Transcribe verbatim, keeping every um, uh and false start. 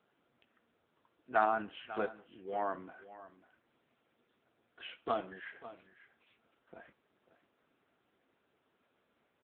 non-slip warm sponge.